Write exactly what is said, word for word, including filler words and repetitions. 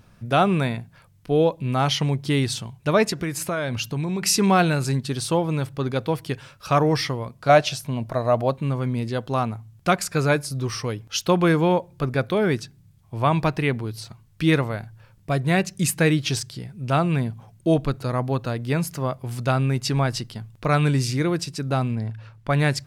данные по нашему кейсу. Давайте представим, что мы максимально заинтересованы в подготовке хорошего, качественно проработанного медиаплана. Так сказать, с душой. Чтобы его подготовить, вам потребуется: первое. Поднять исторические данные опыта работы агентства в данной тематике. Проанализировать эти данные, понять,